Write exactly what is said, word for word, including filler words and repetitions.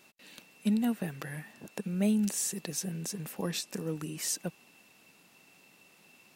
In November, the Mainz citizens enforced the release of